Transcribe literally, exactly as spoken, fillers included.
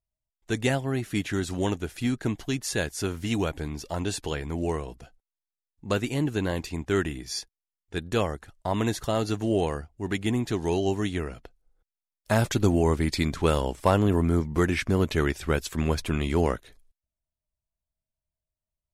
The gallery features one of the few complete sets of V weapons on display in the world. By the end of the nineteen thirties, the dark, ominous clouds of war were beginning to roll over Europe. After the War of eighteen twelve finally removed British military threats from western New York,